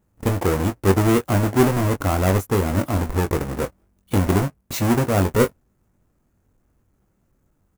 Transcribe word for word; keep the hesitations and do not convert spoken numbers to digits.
തെൻകോണിൽ പൊതുവെ അനുകൂലമായ കാലാവസ്ഥയാണ് അനുഭവപ്പെടുന്നത്. എങ്കിലും ശീതകാലത്ത്